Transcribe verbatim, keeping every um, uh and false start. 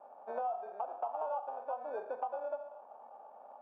அது கமலஹாசனுக்கு வந்து எட்டு சதவீதம்